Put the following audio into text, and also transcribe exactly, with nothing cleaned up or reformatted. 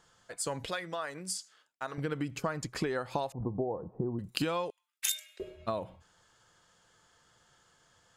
Right, so I'm playing mines, and I'm going to be trying to clear half of the board. Here we go. Oh.